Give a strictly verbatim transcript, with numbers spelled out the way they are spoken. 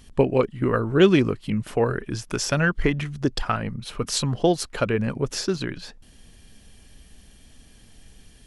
But what you are really looking for is the center page of the Times with some holes cut in it with scissors.